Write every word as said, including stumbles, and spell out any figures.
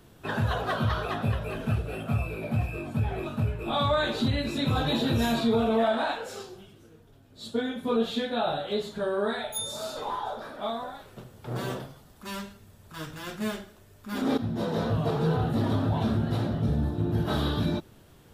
Alright, she didn't see my mission, now she wonder where I'm at. Spoonful of sugar is correct. Alright.